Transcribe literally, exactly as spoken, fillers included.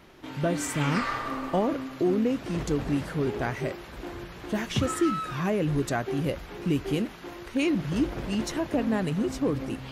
बरसात और ओले की टोकरी खोलता है। राक्षसी घायल हो जाती है, लेकिन फिर भी पीछा करना नहीं छोड़ती।